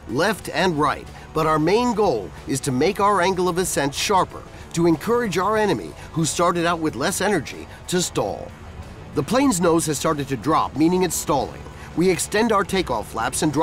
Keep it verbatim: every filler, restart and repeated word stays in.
left and right, but our main goal is to make our angle of ascent sharper, to encourage our enemy, who started out with less energy, to stall. The plane's nose has started to drop, meaning it's stalling. We extend our takeoff flaps and drop